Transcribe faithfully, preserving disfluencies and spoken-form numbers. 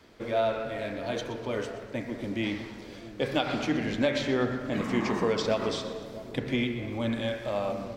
We got, and the high school players think we can be, if not contributors next year in the future for us to help us compete and win uh,